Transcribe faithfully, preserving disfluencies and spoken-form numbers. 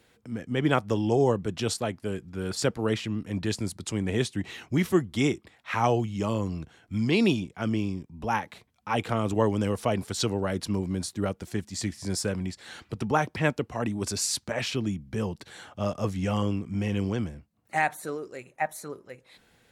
maybe not the lore, but just like the the separation and distance between the history. We forget how young many, I mean, black icons were when they were fighting for civil rights movements throughout the fifties, sixties, and seventies. But the Black Panther Party was especially built uh, of young men and women. Absolutely. Absolutely.